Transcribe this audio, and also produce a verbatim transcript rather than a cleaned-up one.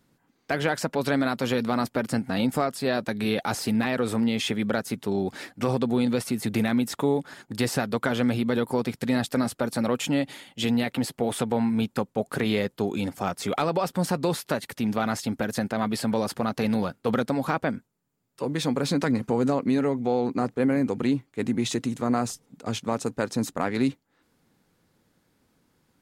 Takže ak sa pozrieme na to, že je dvanásť percent inflácia, tak je asi najrozumnejšie vybrať si tú dlhodobú investíciu dynamickú, kde sa dokážeme hýbať okolo tých trinásť až štrnásť percent ročne, že nejakým spôsobom mi to pokrie tú infláciu. Alebo aspoň sa dostať k tým dvanásť percent, aby som bol aspoň na tej nule. Dobre tomu chápem? To by som presne tak nepovedal. Minulý rok bol nadpriemerne dobrý, kedy by ste tých dvanásť až dvadsať percent spravili.